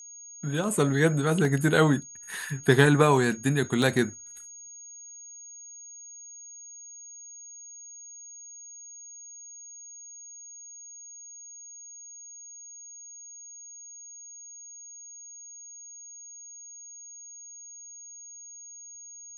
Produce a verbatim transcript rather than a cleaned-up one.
بيحصل بجد، بيحصل كتير قوي. تخيل بقى وهي الدنيا كلها كده.